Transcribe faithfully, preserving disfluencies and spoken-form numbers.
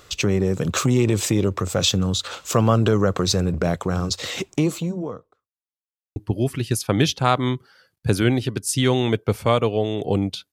illustrative and creative theater professionals from underrepresented backgrounds. If you work Berufliches vermischt haben, persönliche Beziehungen mit Beförderung und